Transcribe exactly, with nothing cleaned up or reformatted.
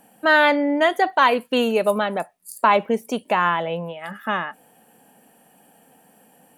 มันน่าจะปลายปีประมาณแบบปลายพฤศจิกาอะไรอย่างเงี้ยค่ะ